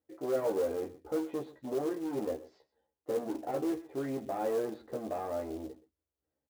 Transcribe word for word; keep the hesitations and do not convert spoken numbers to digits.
Railroad purchased more units than the other three buyers combined.